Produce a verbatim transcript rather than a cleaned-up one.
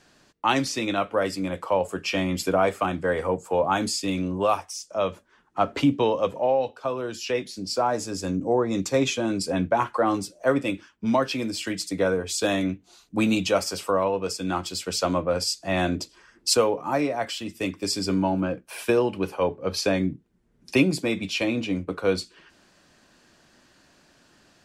I'm seeing an uprising and a call for change that I find very hopeful. I'm seeing lots of uh, people of all colors, shapes, and sizes and orientations and backgrounds, everything, marching in the streets together saying we need justice for all of us and not just for some of us. And so I actually think this is a moment filled with hope of saying things may be changing because